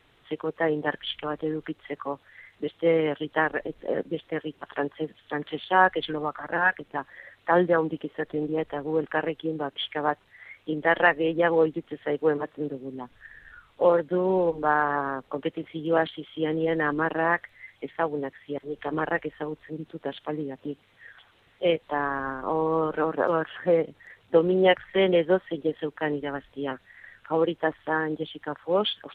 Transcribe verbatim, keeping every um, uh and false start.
eta indar pixka bat edukitzeko beste herritar beste herritar frantsesak, eslovakarrak eta talde handik izaten dira eta gu elkarrekin ba pixka bat indarra gehiago iritze zaigu ematen dugula. Ordu ba konpetizioa hasi zianean hamarrak ezagunak zian, nik hamarrak ezagutzen ditut aspaldigatik. Eta hor hor hor dominak zen edo zein zeukan irabaztia. Favorita zen Jessica Fox,